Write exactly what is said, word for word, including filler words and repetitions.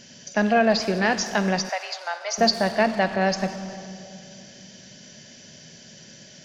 Estan relacionats amb l'asterisme més destacat de cada sector.